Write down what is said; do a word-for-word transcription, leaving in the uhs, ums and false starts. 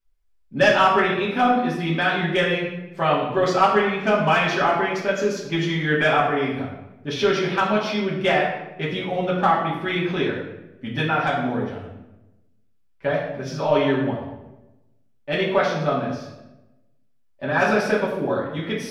Net operating income is the amount you're getting from gross operating income minus your operating expenses, gives you your net operating income. This shows you how much you would get if you owned the property free and clear, if you did not have a mortgage on it. Okay, this is all year one. Any questions on this? And as I said before, you could